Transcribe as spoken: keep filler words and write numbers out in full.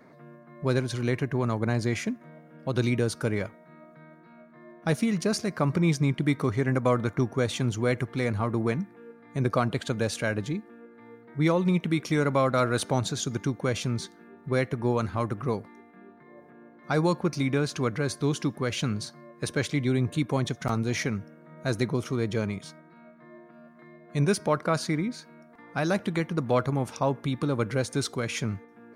whether it's related to an organization or the leader's career. I feel just like companies need to be coherent about the two questions where to play and how to win in the context of their strategy, we all need to be clear about our responses to the two questions where to go and how to grow. I work with leaders to address those two questions, especially during key points of transition as they go through their journeys. In this podcast series, I like to get to the bottom of how people have addressed this question